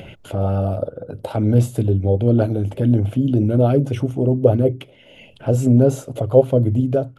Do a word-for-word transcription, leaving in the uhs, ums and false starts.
فاتحمست للموضوع اللي احنا نتكلم فيه، لان انا عايز اشوف اوروبا هناك. حاسس الناس ثقافة جديدة،